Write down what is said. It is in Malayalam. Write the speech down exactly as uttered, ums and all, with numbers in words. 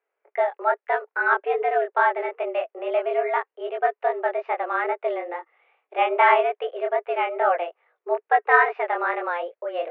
മൊത്തം ആഭ്യന്തര ഉൽപാദനത്തിന്റെ നിലവിലുള്ള ഇരുപത്തൊൻപത് ശതമാനത്തിൽ നിന്ന് രണ്ടായിരത്തി ഇരുപത്തിരണ്ടോടെ മുപ്പത്താറ് ശതമാനമായി ഉയരും.